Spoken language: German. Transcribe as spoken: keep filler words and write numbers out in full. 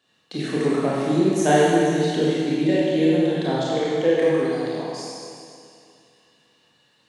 Die Fotografien zeichnen sich durch die wiederkehrende Darstellung der Dunkelheit aus.